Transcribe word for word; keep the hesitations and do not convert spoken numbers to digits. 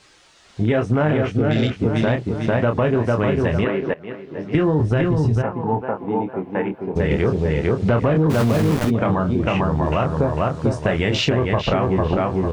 Я знаю, я что знаю, великий царь, царь добавил свои заметки, сделал записи слов великой царицы, добавил, добавил команду Малака и стоящего по правую руку